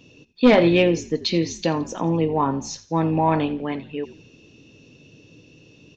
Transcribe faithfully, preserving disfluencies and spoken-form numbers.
He had used the two stones only once, one morning when he